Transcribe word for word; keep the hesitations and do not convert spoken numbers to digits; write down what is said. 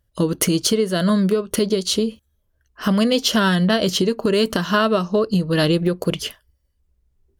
obuteekyereza n'omu by'obutegyeki hamwe n'ekyanda ekirikureeta haabaho ibura ry'ebyokurya.